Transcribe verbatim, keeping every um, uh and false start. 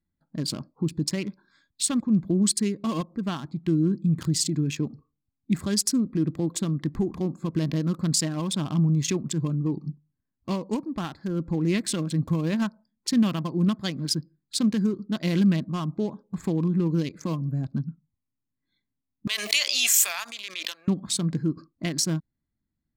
altså hospital, som kunne bruges til at opbevare de døde i en krigssituation. I fredstid blev det brugt som depotrum for blandt andet konserves og ammunition til håndvåben. Og åbenbart havde Poul Erik også en køje her, til når der var underbringelse, som det hed, når alle mand var ombord og fortet lukket af for omverdenen. Men der i fyrre millimeter nord, som det hed, altså